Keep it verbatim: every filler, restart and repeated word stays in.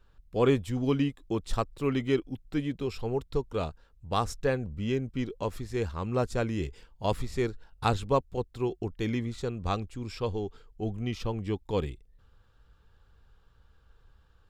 পরে যুবলীগ ও ছাত্রলীগের উত্তেজিত সমর্থকরা বাসষ্ট্যান্ড বিএনপির অফিসে হামলা চালিয়ে অফিসের আসবাবপত্র ও টেলিভিশন ভাঙচুর সহ অগ্নিসংযোগ করে